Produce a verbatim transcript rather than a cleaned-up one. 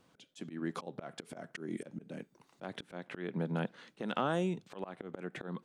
to be recalled back to factory at midnight. Back to factory at midnight. Can I, for lack of a better term,